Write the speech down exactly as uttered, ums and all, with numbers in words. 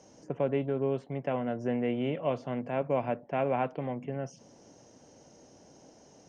استفاده درست می تواند زندگی آسان‌تر، راحت‌تر و حتی ممکن است